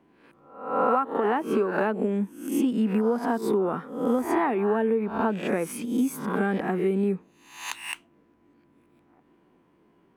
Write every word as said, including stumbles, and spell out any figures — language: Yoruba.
Wakọ̀ láti Ọ̀gágun sí ibi Water Tower lọ sí àríwá lórí Park Drive sí East Grand Avenue.